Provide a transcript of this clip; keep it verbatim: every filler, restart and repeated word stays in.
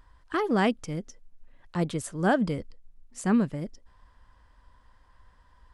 I liked it. I just loved it, some of it.